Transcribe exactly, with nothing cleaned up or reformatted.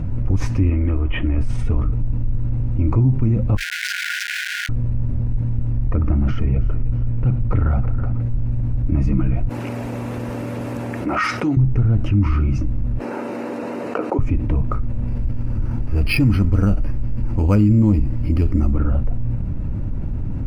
Пустые мелочные ссоры и глупые об... Когда наш век так кратко на земле. На что мы тратим жизнь? Каков итог? Зачем же брат войной идет на брата?